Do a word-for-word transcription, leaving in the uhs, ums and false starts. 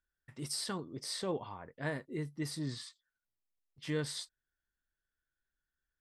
It's so it's so odd. Uh, it, this is just